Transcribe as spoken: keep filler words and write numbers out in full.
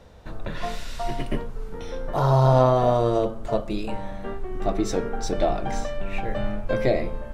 Uh, puppy. Puppy, so, so dogs. Sure. Okay.